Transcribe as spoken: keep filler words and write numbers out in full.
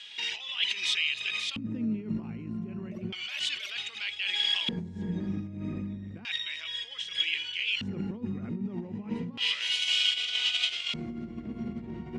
All I can say is that something nearby is generating a massive electromagnetic pulse. That may have forcibly engaged the program in the robot's motor.